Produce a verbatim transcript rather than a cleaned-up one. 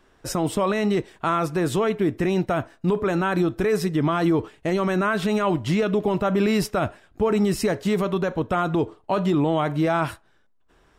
Sessão solene às dezoito e trinta, no plenário treze de maio, em homenagem ao Dia do Contabilista, por iniciativa do deputado Odilon Aguiar.